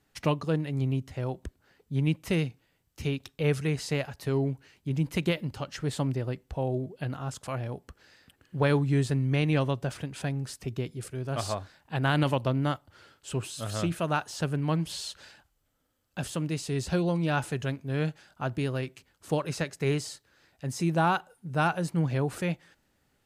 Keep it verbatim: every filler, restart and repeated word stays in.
struggling and you need help, you need to take every set of tool. You need to get in touch with somebody like Paul and ask for help while using many other different things to get you through this. Uh-huh. And I never done that. So uh-huh. see for that seven months, if somebody says, how long you have to drink now? I'd be like, forty-six days. And see, that that is no healthy.